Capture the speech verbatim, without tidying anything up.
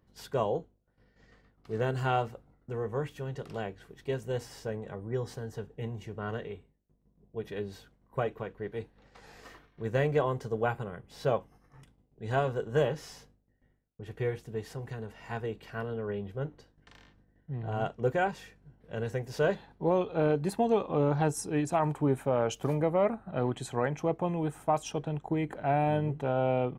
skull. We then have the reverse jointed legs, which gives this thing a real sense of inhumanity, which is quite, quite creepy. We then get on to the weapon arms. So we have this, which appears to be some kind of heavy cannon arrangement. Mm-hmm. uh, Lukasz, anything to say? Well, uh, this model uh, has is armed with uh, Sturmgewehr, uh, which is a range weapon with fast shot and quick, and uh,